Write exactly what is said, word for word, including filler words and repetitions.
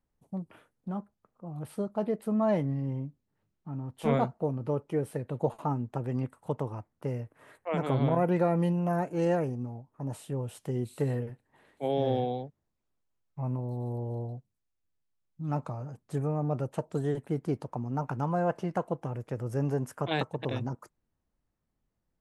ほんなんか、数ヶ月前に、あの、中はい。学校の同級生とご飯食べに行くことがあって、はいなんかはいはい。周りがみんな エーアイ の話をしていて、えーおー。あのーなんか自分はまだチャット ジーピーティー とかもなんか名前は聞いたことあるけど全然使っはいたことはい。がなく